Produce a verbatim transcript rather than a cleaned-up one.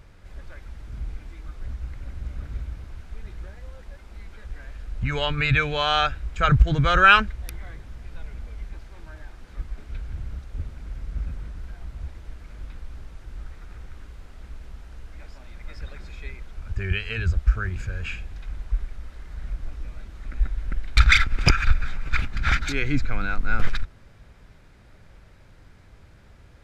You want me to uh, try to pull the boat around? Dude, it, it is a pretty fish. Yeah, he's coming out now.